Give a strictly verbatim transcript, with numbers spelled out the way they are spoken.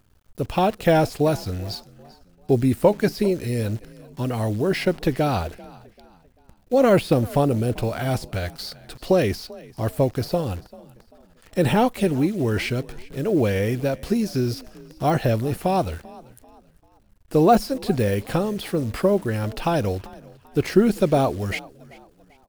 The podcast lessons will be focusing in on our worship to God. What are some fundamental aspects to place our focus on? And how can we worship in a way that pleases our Heavenly Father? The lesson today comes from the program titled The Truth About Worship.